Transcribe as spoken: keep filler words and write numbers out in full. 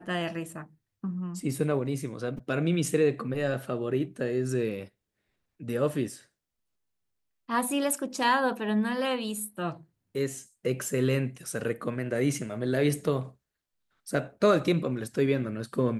de risa. Ujú. Sí, suena buenísimo. O sea, para mí mi serie de comedia favorita es de The Office. Ah, sí, la he escuchado, pero no la he visto. Es excelente, o sea, recomendadísima. Me la he visto, o sea, todo el tiempo me la estoy viendo, ¿no? Es como